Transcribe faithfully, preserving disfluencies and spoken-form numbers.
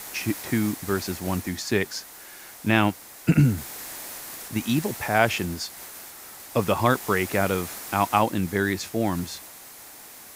two, verses one through six. Now, the evil passions of the heartbreak out of out, out in various forms